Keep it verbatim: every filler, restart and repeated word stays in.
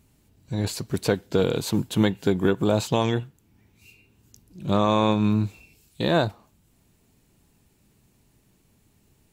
I guess to protect the some to make the grip last longer. Um, yeah.